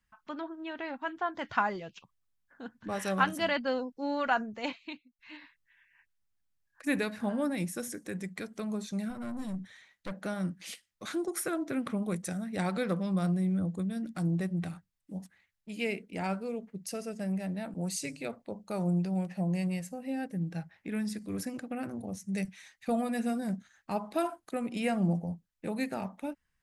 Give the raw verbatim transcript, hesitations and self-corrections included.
나쁜 확률을 환자한테 다 알려줘. 맞아, 안 맞아. 그래도 우울한데. 근데 내가 아, 병원에 있었을 때 느꼈던 것 중에 하나는 약간 한국 사람들은 그런 거 있잖아. 약을 너무 많이 먹으면 안 된다. 뭐 이게 약으로 고쳐서 되는 게 아니라 뭐 식이요법과 운동을 병행해서 해야 된다. 이런 식으로 생각을 하는 것 같은데 병원에서는 아파? 그럼 이 약 먹어. 여기가 아파?